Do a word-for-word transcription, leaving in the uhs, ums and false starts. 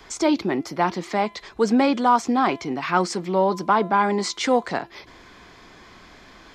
Statement to that effect was made last night in the House of Lords by Baroness Chalker,